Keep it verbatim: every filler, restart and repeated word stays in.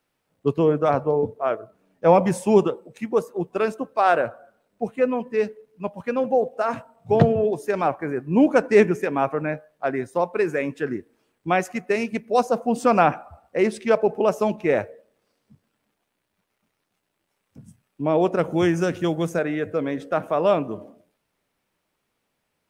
Doutor Eduardo Ávila, é um absurdo. O, que você, o trânsito para. Por que não ter, não, por que não voltar com o semáforo? Quer dizer, nunca teve o semáforo, né? Ali, só presente ali. Mas que tem, que possa funcionar. É isso que a população quer. Uma outra coisa que eu gostaria também de estar falando